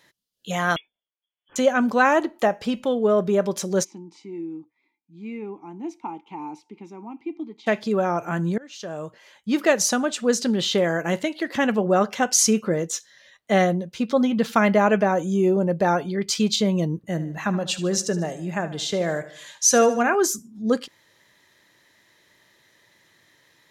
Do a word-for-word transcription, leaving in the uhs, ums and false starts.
Yeah. See, I'm glad that people will be able to listen to you on this podcast because I want people to check you out on your show. You've got so much wisdom to share. And I think you're kind of a well-kept secret, and people need to find out about you and about your teaching and, and how much wisdom that you have to share. So when I was looking